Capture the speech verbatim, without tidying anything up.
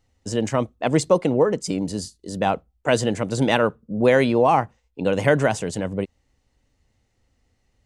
President Trump, every spoken word, it seems, is, is about President Trump. Doesn't matter where you are. You can go to the hairdressers and everybody.